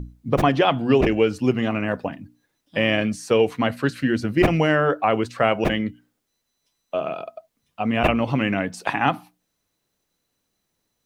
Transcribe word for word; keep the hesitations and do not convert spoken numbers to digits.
but my job really was living on an airplane. And so for my first few years of VMware, I was traveling, uh, I mean, I don't know how many nights, half,